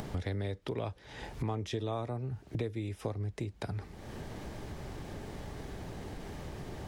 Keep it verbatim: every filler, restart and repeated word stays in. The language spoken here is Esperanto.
Remetula mangilaron de vi formetitan.